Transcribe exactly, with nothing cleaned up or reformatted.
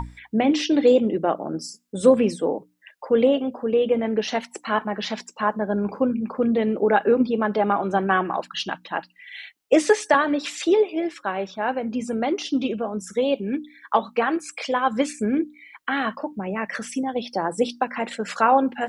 Menschen reden über uns, sowieso. Kollegen, Kolleginnen, Geschäftspartner, Geschäftspartnerinnen, Kunden, Kundinnen oder irgendjemand, der mal unseren Namen aufgeschnappt hat. Ist es da nicht viel hilfreicher, wenn diese Menschen, die über uns reden, auch ganz klar wissen, ah, guck mal, ja, Christina Richter, Sichtbarkeit für Frauen,